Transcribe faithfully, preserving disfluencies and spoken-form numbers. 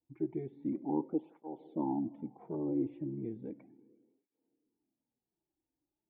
introduce the orchestral song to Croatian music.